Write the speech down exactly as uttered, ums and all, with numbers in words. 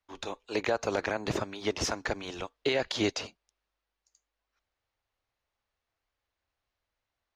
Legato alla grande famiglia di San Camillo e a Chieti.